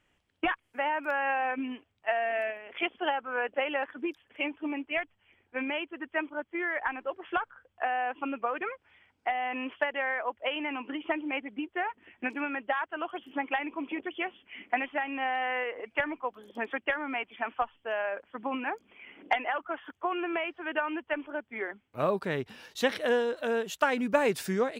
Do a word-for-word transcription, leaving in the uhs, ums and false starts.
Ja, we hebben, uh, gisteren hebben we het hele gebied geïnstrumenteerd. We meten de temperatuur aan het oppervlak uh, van de bodem. En verder op één en op drie centimeter diepte. En dat doen we met dataloggers, dat zijn kleine computertjes. En er zijn uh, thermokoppels, dus een soort thermometers aan vast uh, verbonden. En elke seconde meten we dan de temperatuur. Oké. Okay. Zeg, uh, uh, sta je nu bij het vuur? Ik